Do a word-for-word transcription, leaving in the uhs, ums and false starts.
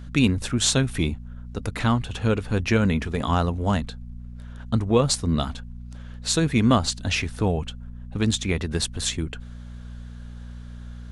been through Sophie that the Count had heard of her journey to the Isle of Wight. And worse than that, Sophie must, as she thought, have instigated this pursuit.